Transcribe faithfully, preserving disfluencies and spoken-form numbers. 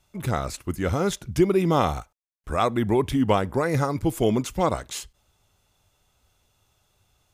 Podcast with your host, Dimity Ma. Proudly brought to you by Greyhound Performance Products.